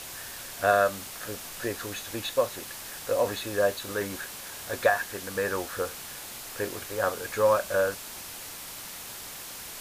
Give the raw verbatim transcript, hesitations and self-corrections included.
um, for vehicles to be spotted. But obviously they had to leave a gap in the middle for people to be able to drive, uh,